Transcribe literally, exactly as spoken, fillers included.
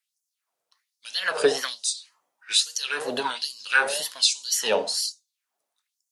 Madame la présidente, je souhaiterais vous demander une brève suspension de séance.